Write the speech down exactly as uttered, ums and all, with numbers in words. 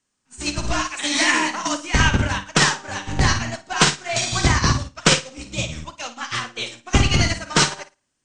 Sino ba kasi yan? Ako si Abra, Kadabra. Handa ka na ba, pre? Wala akong pake kung hindi. Huwag kang maarte.